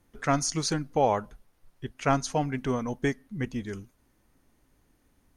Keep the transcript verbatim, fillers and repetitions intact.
The translucent pod is transformed into an opaque material.